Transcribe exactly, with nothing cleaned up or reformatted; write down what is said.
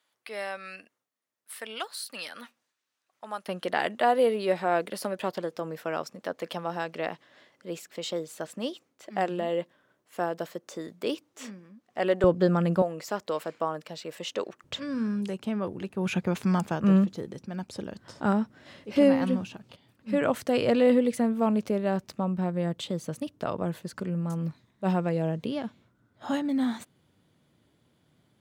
um, förlossningen, om man tänker där, där är det ju högre, som vi pratade lite om i förra avsnittet, att det kan vara högre risk för kejsarsnitt mm. eller föda för tidigt. Mm. Eller då blir man igångsatt då för att barnet kanske är för stort. Mm, det kan ju vara olika orsaker varför man föder mm. för tidigt, men absolut. Ja. Det kan hur, vara en orsak. Mm. Hur ofta, eller hur liksom vanligt är det att man behöver göra ett kejsarsnitt då? Varför skulle man behöva göra det? Har jag mina